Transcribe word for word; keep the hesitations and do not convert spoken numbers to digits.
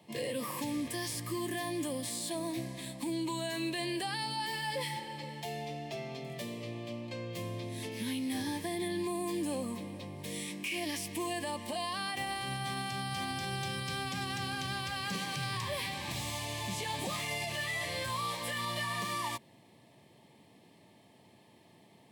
pero juntas currando son un buen vendaval. No hay nada en el mundo que las pueda parar. Ya vuelven otra vez.